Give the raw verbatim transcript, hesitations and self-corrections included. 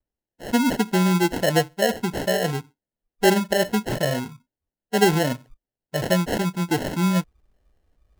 Se você tem um indexado a festa fixado, será um pré-fixado. Por exemplo, a cento e sessenta e cinco